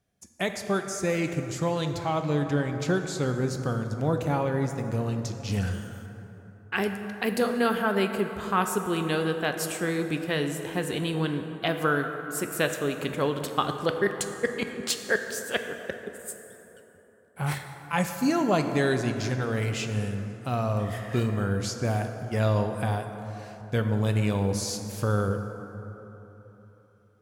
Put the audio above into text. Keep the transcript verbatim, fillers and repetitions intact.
Experts say controlling toddler during church service burns more calories than going to gym. I, I don't know how they could possibly know that that's true, because has anyone ever successfully controlled a toddler during church service? Uh, I feel like there is a generation of boomers that yell at their millennials for